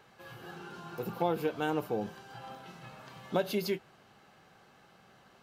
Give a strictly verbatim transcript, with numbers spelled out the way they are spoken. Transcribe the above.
with a Quadjet manifold. Much easier